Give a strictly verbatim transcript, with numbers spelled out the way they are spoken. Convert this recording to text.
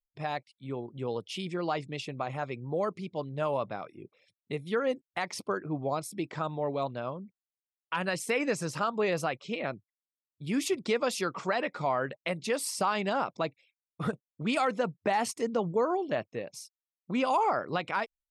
impact. You'll, you'll achieve your life mission by having more people know about you. If you're an expert who wants to become more well-known, and I say this as humbly as I can, you should give us your credit card and just sign up. Like, we are the best in the world at this. We are. Like, I,